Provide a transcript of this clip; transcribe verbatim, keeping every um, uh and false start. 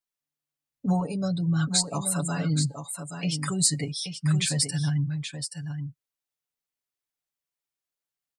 Wo immer du magst, Wo auch, immer verweilen. magst auch verweilen. Ich grüße dich, ich mein, grüße Schwesterlein. dich mein Schwesterlein.